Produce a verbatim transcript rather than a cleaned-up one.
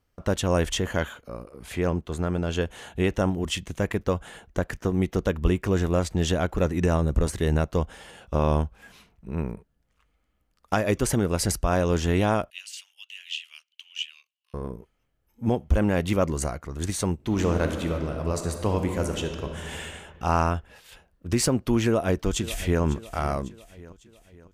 natáčal aj v Čechách film, to znamená, že je tam určite takéto, takéto mi to tak blíklo, že vlastne, že akurát ideálne prostredie na to. Uh, aj, aj to sa mi vlastne spájalo, že ja, ja som odjak živa túžil. Uh, mo, pre mňa je divadlo základ. Vždy som túžil hrať v divadle a vlastne z toho vychádza všetko. A vždy som túžil aj točiť film a